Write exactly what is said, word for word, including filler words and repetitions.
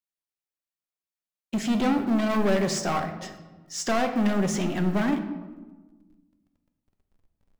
If you don't know where to start, start noticing and write.